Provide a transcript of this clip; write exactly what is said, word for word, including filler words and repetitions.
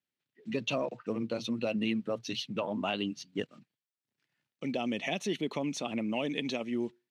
getaucht und das Unternehmen wird sich normalisieren. Und damit herzlich willkommen zu einem neuen Interview